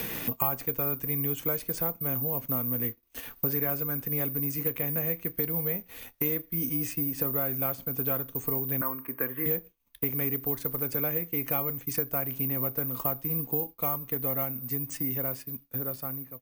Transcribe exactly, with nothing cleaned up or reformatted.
आज के ताज़ा तरीन न्यूज़ फ्लैश के साथ मैं हूं अफनान मलिक। वज़ीर आज़म एंथनी अल्बनीज़ी का कहना है कि पेरू में ए पी ई सी सरबराह इजलास में तजारत को फ़रोग़ देना उनकी तरजीह है। एक नई रिपोर्ट से पता चला है कि इक्यावन फीसद तारिकीन वतन ख़वातीन को काम के दौरान जिनसी हरासानी का